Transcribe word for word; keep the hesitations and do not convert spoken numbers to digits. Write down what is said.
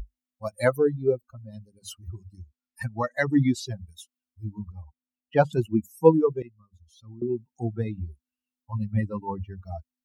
Whatever you have commanded us, we will do. And wherever you send us, we will go. Just as we fully obeyed Moses, so we will obey you. Only may the Lord your God